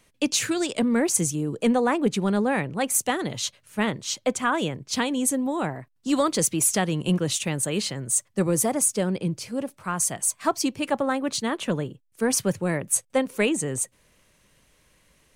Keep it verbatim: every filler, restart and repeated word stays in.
It truly immerses you in the language you want to learn, like Spanish, French, Italian, Chinese, and more. You won't just be studying English translations. The Rosetta Stone intuitive process helps you pick up a language naturally, first with words, then phrases,